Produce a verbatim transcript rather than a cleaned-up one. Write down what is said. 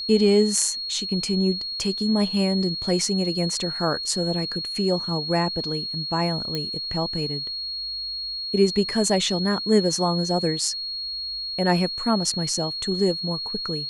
"It is," she continued, taking my hand and placing it against her heart so that I could feel how rapidly and violently it palpitated. "It is because I shall not live as long as others, and I have promised myself to live more quickly."